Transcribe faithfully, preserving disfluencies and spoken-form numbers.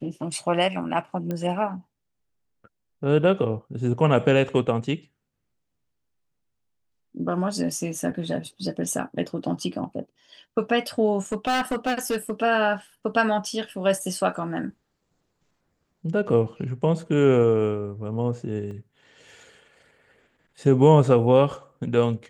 on, on se relève et on apprend de nos erreurs. Euh, d'accord. C'est ce qu'on appelle être authentique. Ben, moi, c'est c'est ça que j'a- j'appelle ça, être authentique en fait. Faut pas être trop, faut pas, faut pas se, faut pas, faut pas mentir, faut rester soi quand même. D'accord. Je pense que euh, vraiment c'est c'est bon à savoir. Donc,